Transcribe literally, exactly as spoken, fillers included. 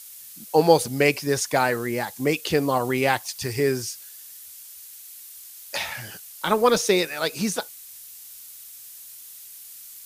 almost make this guy react, make Kinlaw react to his, I don't want to say it like he's not,